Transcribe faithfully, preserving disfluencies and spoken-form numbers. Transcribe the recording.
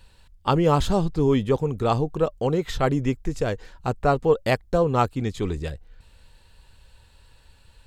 আমি আশাহত হই যখন গ্রাহকরা অনেক শাড়ি দেখতে চায় আর তারপর একটাও না কিনে চলে যায়।